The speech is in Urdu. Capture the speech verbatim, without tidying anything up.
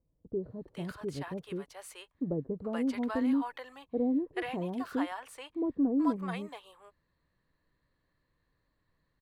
خدشات کی وجہ سے بجٹ والے ہوٹل میں رہنے کے خیال سے مطمئن نہیں ہوں۔